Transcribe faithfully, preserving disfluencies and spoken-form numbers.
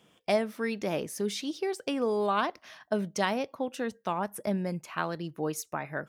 every day. So she hears a lot of diet culture thoughts and mentality voiced by her.